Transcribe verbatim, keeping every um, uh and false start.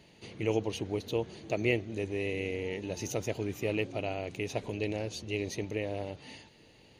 Y luego, por supuesto, también desde las instancias judiciales para que esas condenas lleguen siempre a